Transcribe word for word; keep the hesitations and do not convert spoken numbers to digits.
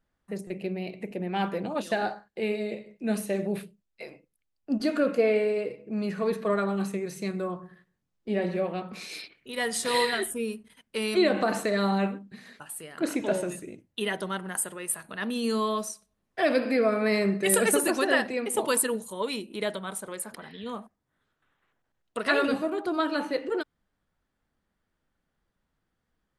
de que me, de que me mate, ¿no? O sea, eh, no sé, buf. Eh, yo creo que mis hobbies por ahora van a seguir siendo ir al yoga, Ir al yoga, sí. ir a Em, pasear, pasear cositas o así. ir a tomar unas cervezas con amigos. Efectivamente, ¿Eso, o eso sea, se pasar el cuenta? ¿Eso puede tiempo. ser un hobby? ¿Ir a tomar cervezas con amigos? Porque a A mí lo me... mejor no tomas la cerveza. Bueno,